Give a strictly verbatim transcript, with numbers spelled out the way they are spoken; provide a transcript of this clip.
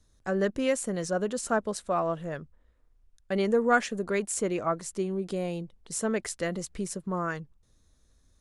Alypius and his other disciples followed him, and in the rush of the great city Augustine regained, to some extent, his peace of mind.